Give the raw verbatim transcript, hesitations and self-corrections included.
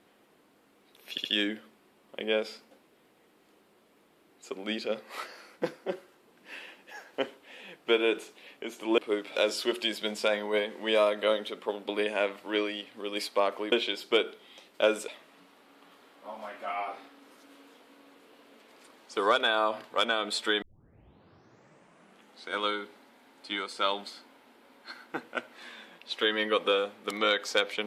few, I guess. It's a litre. But it's it's the lip poop. As Swifty's been saying, we we are going to probably have really really sparkly delicious. But as oh my god. So right now, right now I'm streaming. Say hello to yourselves. Streaming got the the Mercception.